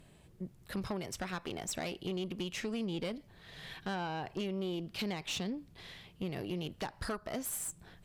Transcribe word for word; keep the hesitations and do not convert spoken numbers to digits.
components for happiness, right? You need to be truly needed. Uh, you need connection. You know, you need that purpose.